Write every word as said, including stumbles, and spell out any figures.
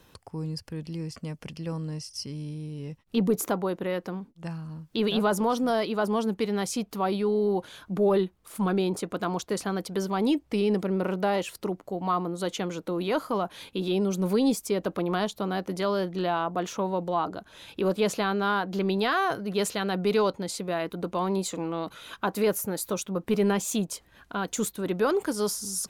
такую несправедливость, неопределенность и... И быть с тобой при этом. Да. И, да. И, возможно, и, возможно, переносить твою боль в моменте, потому что если она тебе звонит, ты, например, рыдаешь в трубку: мама, ну зачем же ты уехала? И ей нужно вынести это, понимая, что она это делает для большого блага. И вот если она для меня, если она берет на себя эту дополнительную ответственность, то, чтобы переносить а, чувство ребенка,